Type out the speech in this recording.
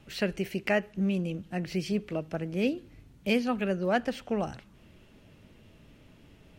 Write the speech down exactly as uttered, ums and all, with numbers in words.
certificat mínim exigible per llei és el graduat escolar.